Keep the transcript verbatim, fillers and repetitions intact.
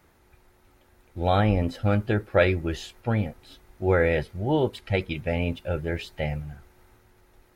Lions hunt their prey with sprints, whereas wolves take advantage of their stamina.